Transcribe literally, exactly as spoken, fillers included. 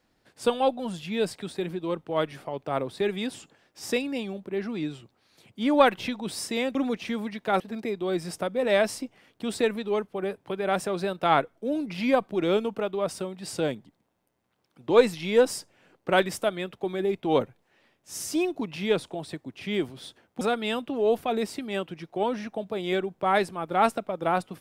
São alguns dias que o servidor pode faltar ao serviço sem nenhum prejuízo. E o artigo cem, por motivo de caso trinta e dois, estabelece que o servidor poderá se ausentar um dia por ano para doação de sangue, dois dias para alistamento como eleitor, cinco dias consecutivos por casamento ou falecimento de cônjuge, companheiro, pais, madrasta, padrasto,